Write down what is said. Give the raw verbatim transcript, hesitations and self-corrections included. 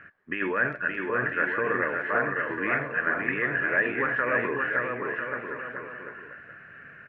Viuen en fons de sorra o fang, sovint en ambients d'aigua salabrosa.